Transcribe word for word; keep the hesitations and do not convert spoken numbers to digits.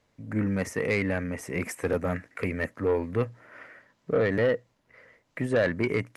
gülmesi, eğlenmesi ekstradan kıymetli oldu. Böyle güzel bir etkinlik